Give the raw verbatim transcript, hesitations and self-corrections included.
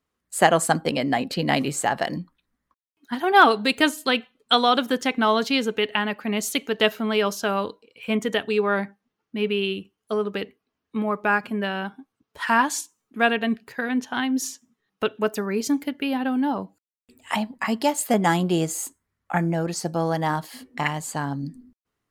settle something in nineteen ninety-seven? I don't know, because like a lot of the technology is a bit anachronistic, but definitely also hinted that we were maybe a little bit more back in the past rather than current times. But what the reason could be, I don't know. I, I guess the nineties are noticeable enough as um,